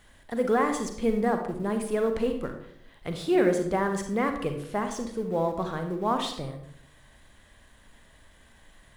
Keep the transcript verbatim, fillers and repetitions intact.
And the glass is pinned up with nice yellow paper, and here is a damask napkin fastened to the wall behind the washstand.